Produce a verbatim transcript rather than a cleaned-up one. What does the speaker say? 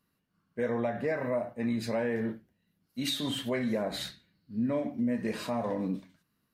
Pero la guerra en Israel y sus huellas no me dejaron